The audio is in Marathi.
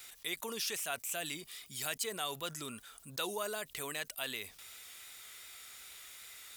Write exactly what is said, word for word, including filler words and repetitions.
एकोणीसशे सात साली ह्याचे नाव बदलून दौआला ठेवण्यात आले.